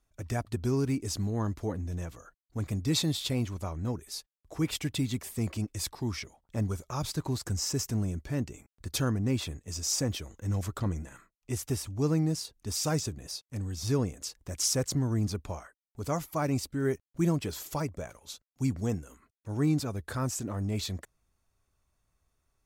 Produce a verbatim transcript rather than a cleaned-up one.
Adaptability is more important than ever. When conditions change without notice, quick strategic thinking is crucial. And with obstacles consistently impending, determination is essential in overcoming them. It's this willingness, decisiveness, and resilience that sets Marines apart. With our fighting spirit, we don't just fight battles, we win them. Marines are the constant our nation...